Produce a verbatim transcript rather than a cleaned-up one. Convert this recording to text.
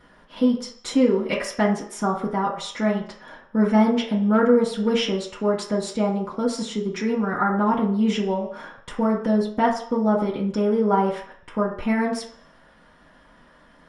Hate, too, expends itself without restraint. Revenge and murderous wishes towards those standing closest to the dreamer are not unusual, toward those best beloved in daily life, toward parents,